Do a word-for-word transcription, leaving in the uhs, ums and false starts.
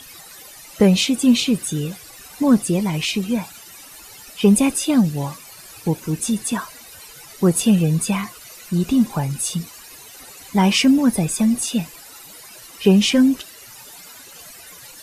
本是尽是劫，末劫来是愿。人家欠我，我不计较，我欠人家一定还清。来世莫再相欠，人生